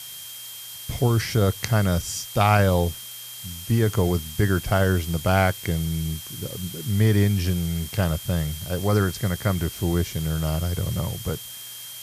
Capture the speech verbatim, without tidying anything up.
Porsche kind of style vehicle with bigger tires in the back and mid-engine kind of thing. Whether it's going to come to fruition or not, I don't know. But